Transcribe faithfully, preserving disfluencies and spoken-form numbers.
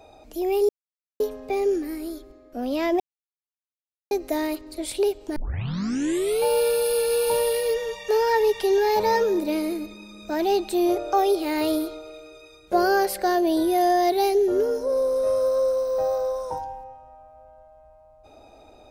De vill slippa mig, och jag med dig så slipper mig. Nå vi kun hverandre, bare du og jeg. Hva skal vi gjøre nå?